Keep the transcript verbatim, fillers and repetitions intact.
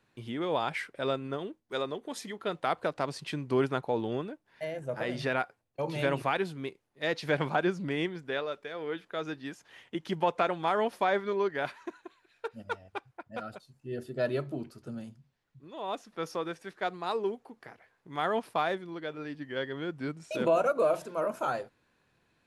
Rio, eu acho. Ela não, ela não conseguiu cantar porque ela tava sentindo dores na coluna. É, Aí exatamente. gera, É o tiveram meme. vários, me- é, tiveram vários memes dela até hoje por causa disso e que botaram Maroon five no lugar. É, eu acho que eu ficaria puto também. Nossa, o pessoal deve ter ficado maluco, cara. Maroon five no lugar da Lady Gaga, meu Deus do céu. Embora eu goste do Maroon five.